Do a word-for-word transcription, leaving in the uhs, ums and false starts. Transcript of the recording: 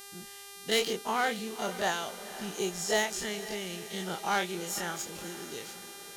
They can argue about the exact same thing, and the argument sounds completely different.